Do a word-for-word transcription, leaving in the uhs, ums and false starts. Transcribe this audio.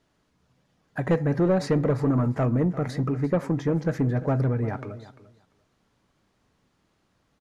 Aquest mètode s'empra fonamentalment per simplificar funcions de fins a quatre variables.